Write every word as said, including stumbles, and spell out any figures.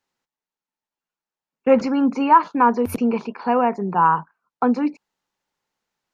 Rydw i'n deall nad wyt ti'n gallu clywed yn dda, ond wyt ti?